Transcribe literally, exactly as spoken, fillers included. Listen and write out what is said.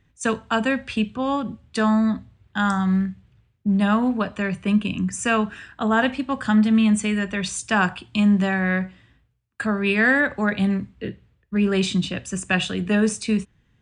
So other people don't um, know what they're thinking. So a lot of people come to me and say that they're stuck in their career or in relationships, especially those two.